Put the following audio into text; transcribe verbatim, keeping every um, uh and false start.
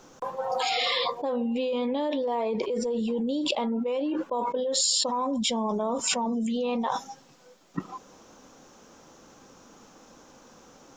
The Wiener Lied is a unique and very popular song genre from Vienna.